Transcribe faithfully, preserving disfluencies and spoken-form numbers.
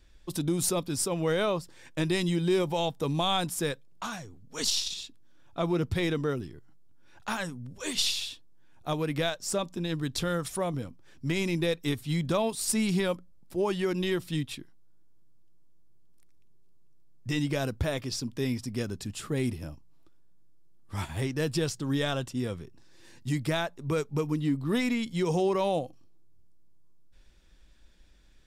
to do something somewhere else, and then you live off the mindset, I wish I would have paid him earlier. I wish I would have got something in return from him. Meaning that if you don't see him for your near future, then you got to package some things together to trade him. Right? That's just the reality of it. You got, but but when you're greedy, you hold on.